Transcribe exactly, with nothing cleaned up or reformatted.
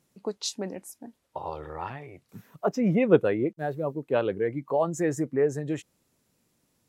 कुछ मिनट्स में। ऑलराइट। अच्छा ये बताइए मैच में आपको क्या लग रहा है कि कौन से ऐसे प्लेयर्स हैं जो